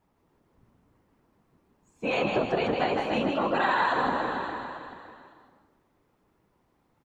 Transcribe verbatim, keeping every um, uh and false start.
ciento treinta y cinco grados.